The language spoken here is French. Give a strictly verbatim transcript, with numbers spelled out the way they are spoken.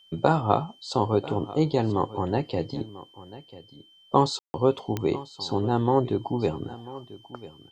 Bara s'en retourne également en Acadie, pensant retrouver son amant de gouverneur.